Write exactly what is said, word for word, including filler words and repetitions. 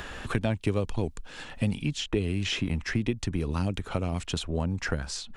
could not give up hope, and each day she entreated to be allowed to cut off just one tress.